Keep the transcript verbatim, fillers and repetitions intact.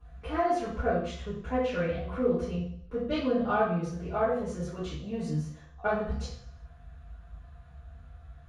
Cat is reproached with treachery and cruelty, but Bigland argues that the artifices which it uses are the